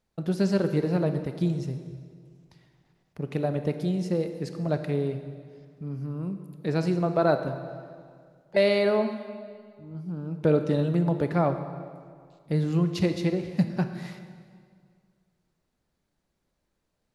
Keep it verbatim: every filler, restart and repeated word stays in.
¿Cuánto usted se refiere a la M T quince? Porque la M T quince es como la que... Uh-huh, esa sí es más barata. Pero... Uh-huh, pero tiene el mismo pecado. Eso es un chéchere.